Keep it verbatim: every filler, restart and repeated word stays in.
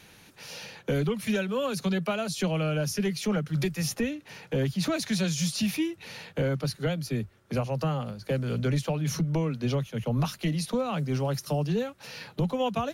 Euh, donc finalement, est-ce qu'on n'est pas là sur la, la sélection la plus détestée euh, qui soit? Est-ce que ça se justifie euh, parce que quand même, c'est les Argentins, c'est quand même de l'histoire du football, des gens qui, qui ont marqué l'histoire avec des joueurs extraordinaires. Donc on va en parler.